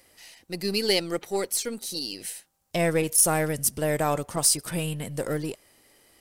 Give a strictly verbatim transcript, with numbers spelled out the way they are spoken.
Megumi Lim reports from Kyiv. Air raid sirens blared out across Ukraine in the early